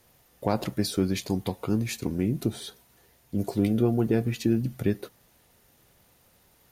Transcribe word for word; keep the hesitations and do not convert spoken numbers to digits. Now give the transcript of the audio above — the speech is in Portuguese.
Quatro pessoas estão tocando instrumentos? incluindo uma mulher vestida de preto.